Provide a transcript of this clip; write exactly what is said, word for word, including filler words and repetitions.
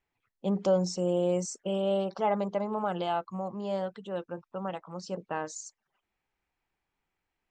Entonces, eh, claramente a mi mamá le daba como miedo que yo de pronto tomara como ciertas